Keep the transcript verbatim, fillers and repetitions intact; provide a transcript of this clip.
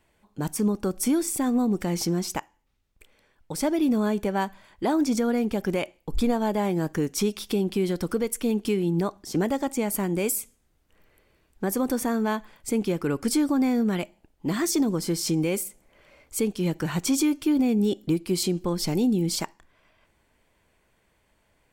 松本剛さんをお迎えしました。おしゃべりの相手はラウンジ常連客で沖縄大学地域研究所特別研究員の島田克也さんです。松本さんはせんきゅうひゃくろくじゅうごねん生まれ、那覇市のご出身です。せんきゅうひゃくはちじゅうきゅうねんに琉球新報社に入社。